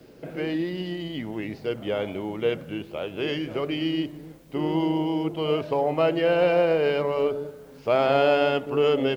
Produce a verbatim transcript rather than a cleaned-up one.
Pays, oui, c'est bien nous, les plus sages et jolis, toute son manière, simple mais